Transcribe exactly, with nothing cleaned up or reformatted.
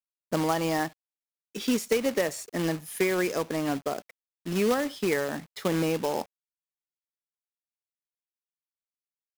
the millennia. He stated this in the very opening of the book. You are here to enable